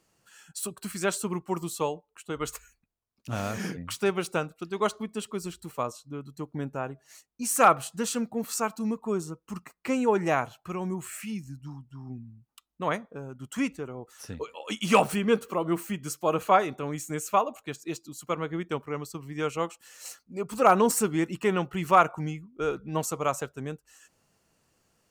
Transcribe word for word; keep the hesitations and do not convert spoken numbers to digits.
So, que tu fizeste sobre o pôr do sol, gostei bastante. Ah, sim. Gostei bastante. Portanto, eu gosto muito das coisas que tu fazes, do, do teu comentário. E sabes, deixa-me confessar-te uma coisa, porque quem olhar para o meu feed do... do não é? Uh, do Twitter, ou, ou, e obviamente para o meu feed do Spotify, então isso nem se fala, porque este, este, o Super Megabit é um programa sobre videojogos, poderá não saber, e quem não privar comigo, uh, não saberá certamente,